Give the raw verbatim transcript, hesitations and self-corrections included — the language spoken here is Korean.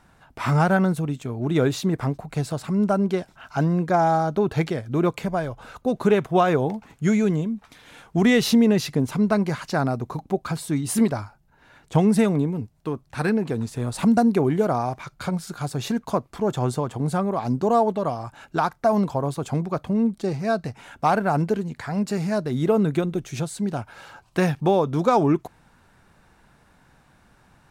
방하라는 소리죠. 우리 열심히 방콕해서 삼 단계 안 가도 되게 노력해봐요. 꼭 그래 보아요. 유유님, 우리의 시민의식은 삼 단계 하지 않아도 극복할 수 있습니다. 정세영님은 또 다른 의견이세요. 삼 단계 올려라. 바캉스 가서 실컷 풀어져서 정상으로 안 돌아오더라. 락다운 걸어서 정부가 통제해야 돼. 말을 안 들으니 강제해야 돼. 이런 의견도 주셨습니다. 네, 뭐 누가 옳고